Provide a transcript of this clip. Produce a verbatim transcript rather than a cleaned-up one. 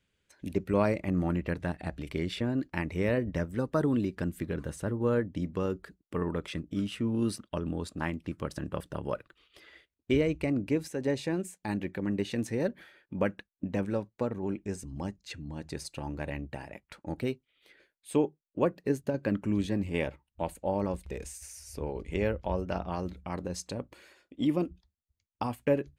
Deploy and monitor the application, and here developer only configure the server, debug production issues, almost ninety percent of the work. A I can give suggestions and recommendations here, but developer role is much much stronger and direct. Okay, so what is the conclusion here of all of this? So here all the all are the steps. Even after